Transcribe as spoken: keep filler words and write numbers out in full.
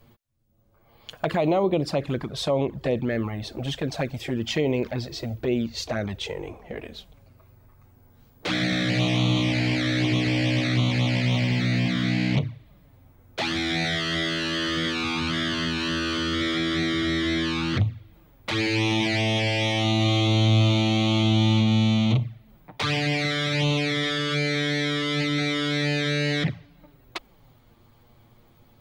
Okay, now we're going to take a look at the song Dead Memories. I'm just going to take you through the tuning as it's in B standard tuning. Here it is.